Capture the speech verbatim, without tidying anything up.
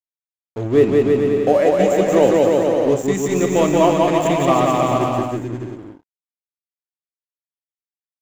A win, or at least a draw, will see Singapore not finishing last.